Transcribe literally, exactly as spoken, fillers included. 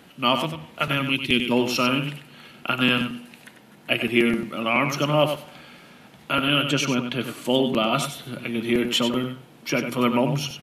nothing, and then we take dull sound, and then I could hear alarms going off, and then it just went to full blast. I could hear children shouting for their mums.